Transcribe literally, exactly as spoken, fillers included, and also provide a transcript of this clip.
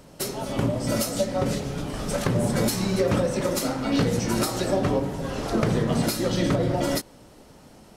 Ça craque. Si après c'est comme ça, achète, tu larmes, c'est pour toi. J'ai failli